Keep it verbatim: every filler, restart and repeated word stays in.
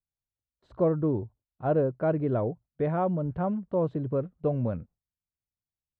स्कर्दु आरो कारगिलाव बेहा मोनथाम तहसिलफोर दंमोन।